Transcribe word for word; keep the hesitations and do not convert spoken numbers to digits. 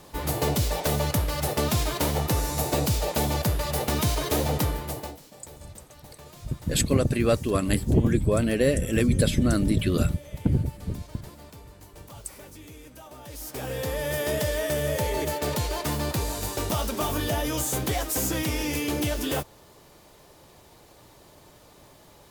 Eskola pribatuan nahiz publikoan ere elebitasuna handitu da.